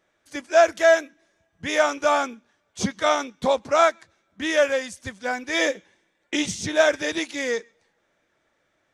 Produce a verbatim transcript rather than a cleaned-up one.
İstiflerken bir yandan çıkan toprak bir yere istiflendi. İşçiler dedi ki